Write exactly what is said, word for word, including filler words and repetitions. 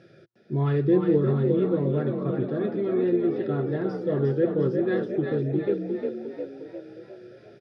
مائده برهانی به عنوان کاپیتان تیم ملی که قبلا سابقه بازی در سوپرلیگ